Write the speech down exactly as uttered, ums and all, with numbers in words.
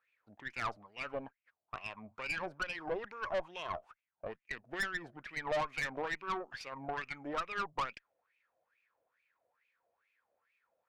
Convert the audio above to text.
in two thousand eleven, um, but it has been a labor of love. It, it varies between love and labor, some more than the other, but